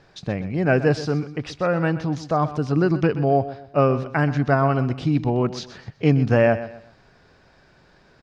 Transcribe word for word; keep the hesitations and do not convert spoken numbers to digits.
thing. You know, there's some experimental stuff. There's a little bit more of Andrew Bowen and the keyboards in there.